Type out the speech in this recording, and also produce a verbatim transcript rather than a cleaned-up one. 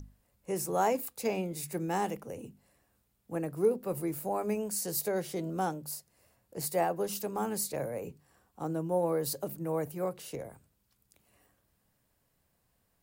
His life changed dramatically when a group of reforming Cistercian monks established a monastery on the moors of North Yorkshire.